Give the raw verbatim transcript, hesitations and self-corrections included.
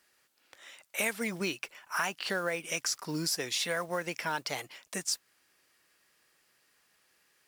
Every week, I curate exclusive, share-worthy content that's